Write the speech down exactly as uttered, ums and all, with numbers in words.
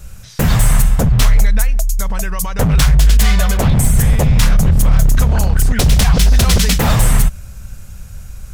Bring the dime, up on the rubber double line. Lean on me one, lean on me five. Come on, freak out.